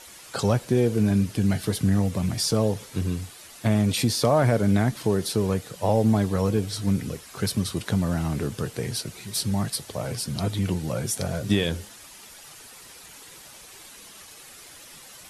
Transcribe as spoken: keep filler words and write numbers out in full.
collective, and then did my first mural by myself. Mm-hmm. And she saw I had a knack for it, so like all my relatives, when like Christmas would come around or birthdays, like here's some art supplies, and I'd utilize that. Yeah.